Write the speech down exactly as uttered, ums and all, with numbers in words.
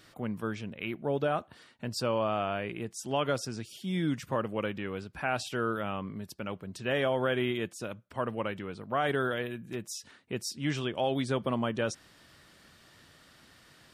when version eight rolled out. And so uh, it's Logos is a huge part of what I do as a pastor. Um, it's been open today already. It's a part of what I do as a writer. It, it's it's usually always open on my desk.